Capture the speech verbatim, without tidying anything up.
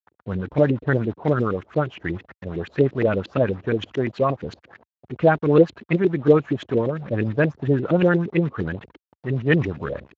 When the party turned the corner of Front Street and were safely out of sight of Judge Straight's office, the capitalist entered the grocery store and invested his unearned increment in gingerbread.